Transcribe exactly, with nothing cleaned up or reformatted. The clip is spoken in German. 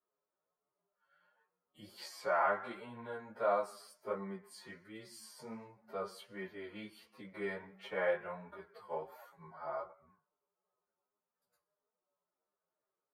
Ich sage Ihnen das, damit Sie wissen, dass wir die richtige Entscheidung getroffen haben.